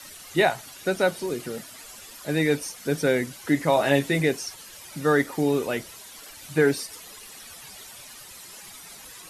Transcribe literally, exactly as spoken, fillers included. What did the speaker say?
Yeah, that's absolutely true. I think that's that's a good call, and I think it's very cool that like there's